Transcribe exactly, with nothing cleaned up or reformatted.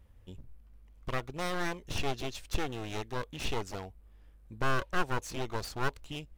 Pragnęłam siedzieć w cieniu Jego i siedzę, bo owoc Jego słodki